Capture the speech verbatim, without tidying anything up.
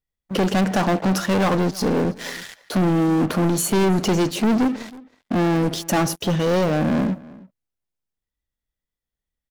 quelqu'un que tu as rencontré lors de te, ton, ton lycée ou tes études, euh, qui t'a inspiré euh...